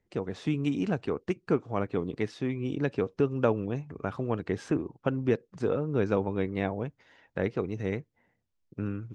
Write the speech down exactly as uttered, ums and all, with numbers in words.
kiểu cái suy nghĩ là kiểu tích cực, hoặc là kiểu những cái suy nghĩ là kiểu tương đồng ấy, là không còn cái sự phân biệt giữa người giàu và người nghèo ấy. Đấy kiểu như thế. Ừ.